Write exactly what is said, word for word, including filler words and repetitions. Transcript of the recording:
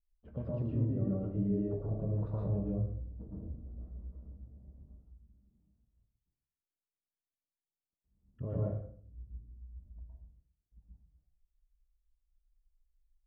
Tu penses qu'il faut bien prier pour qu'on commence à bien? Ouais.